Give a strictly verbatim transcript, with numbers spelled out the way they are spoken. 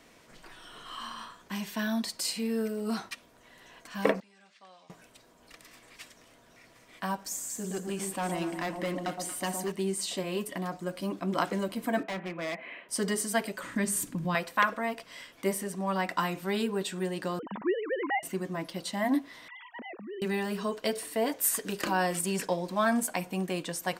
I found two. How beautiful. Absolutely stunning. I've been obsessed with these shades and I've looking I've been looking for them everywhere. So this is like a crisp white fabric. This is more like ivory, which really goes nicely with my kitchen. I really hope it fits because these old ones, I think they just like